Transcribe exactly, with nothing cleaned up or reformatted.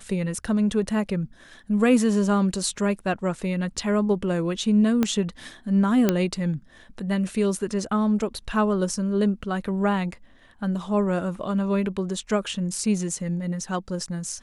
ruffian is coming to attack him, and raises his arm to strike that ruffian a terrible blow which he knows should annihilate him, but then feels that his arm drops powerless and limp like a rag, and the horror of unavoidable destruction seizes him in his helplessness.